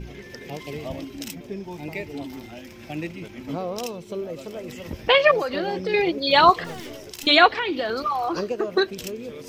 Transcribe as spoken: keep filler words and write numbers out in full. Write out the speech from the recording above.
但是我觉得就是也要看也要看人了。